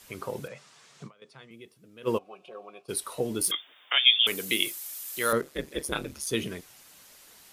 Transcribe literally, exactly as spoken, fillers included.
in cold day. And by the time you get to the middle of winter, when it's as cold as it's going to be, you're it, it's not a decision.